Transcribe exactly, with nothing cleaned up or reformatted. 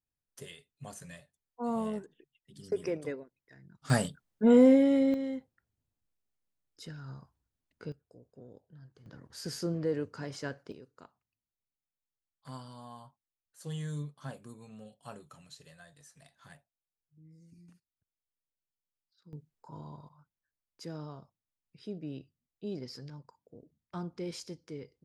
てますね。えああ、ー的に世見ると。間ではみたいな。はい。へえ。じゃあ、結構こう、なんて言うんだろう、進んでる会社っていうか。ああ、そういう、はい、部分もあるかもしれないですね。はい。うん、そうか。じゃあ、日々いいです。なんかこう、安定してて